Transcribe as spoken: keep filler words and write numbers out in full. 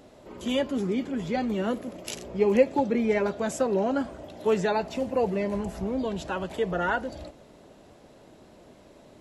quinhentos litros de amianto e eu recobri ela com essa lona, pois ela tinha um problema no fundo, onde estava quebrada.